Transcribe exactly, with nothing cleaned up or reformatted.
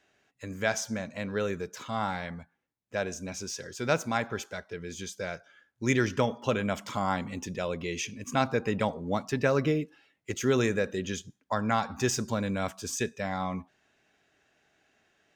investment and really the time that is necessary. So that's my perspective, is just that leaders don't put enough time into delegation. It's not that they don't want to delegate. It's really that they just are not disciplined enough to sit down